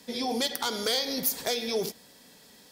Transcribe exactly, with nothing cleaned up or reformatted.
you make amends and you